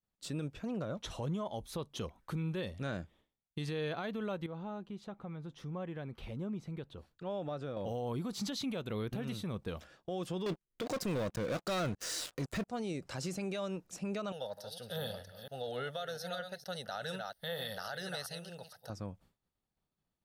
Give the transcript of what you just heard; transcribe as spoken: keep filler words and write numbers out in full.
지는 편인가요? 전혀 없었죠. 근데 네. 이제 아이돌 라디오 하기 시작하면서 주말이라는 개념이 생겼죠. 어 맞아요. 어 이거 진짜 신기하더라고요. 탈디 씨는 음. 어때요? 어 저도 똑같은 것 같아요. 약간 패턴이 다시 생겨, 생겨난 것 같아서 좀 좋은 네. 것 같아요. 뭔가 올바른 생활 패턴이 나름 네. 나름에 생긴 것 같아서